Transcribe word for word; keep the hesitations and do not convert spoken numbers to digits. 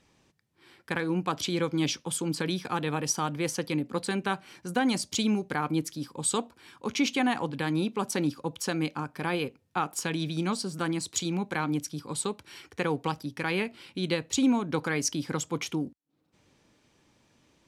Krajům patří rovněž osm celá devadesát dvě procenta z daně z příjmu právnických osob, očištěné od daní placených obcemi a kraji. A celý výnos z daně z příjmu právnických osob, kterou platí kraje, jde přímo do krajských rozpočtů.